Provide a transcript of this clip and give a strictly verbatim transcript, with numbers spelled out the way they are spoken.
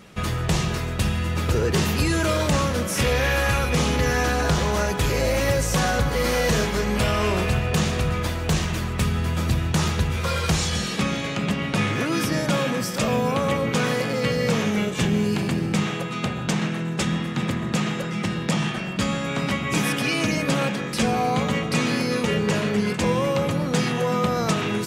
But if you don't wanna tell me now, I guess I'll never know. Losing almost all my energy. It's getting hard to talk to you, and I'm the only one who